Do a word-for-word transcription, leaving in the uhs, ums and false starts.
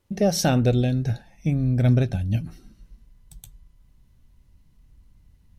a Sunderland, in Gran Bretagna.